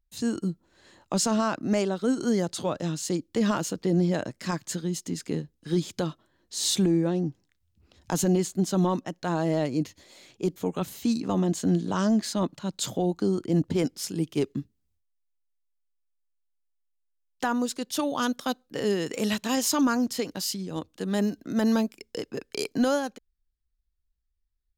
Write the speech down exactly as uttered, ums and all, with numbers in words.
fid. Og så har maleriet, jeg tror, jeg har set, det har så den her karakteristiske Richter-sløring. Altså næsten som om, at der er et, et fotografi, hvor man sådan langsomt har trukket en pensel igennem. Der er måske to andre, øh, eller der er så mange ting at sige om det, men, men man, øh, noget af det,